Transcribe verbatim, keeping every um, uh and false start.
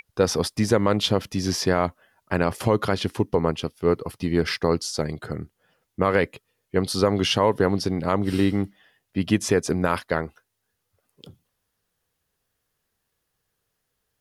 dass aus dieser Mannschaft dieses Jahr eine erfolgreiche Footballmannschaft wird, auf die wir stolz sein können. Marek, wir haben zusammen geschaut, wir haben uns in den Arm gelegen. Wie geht's dir jetzt im Nachgang?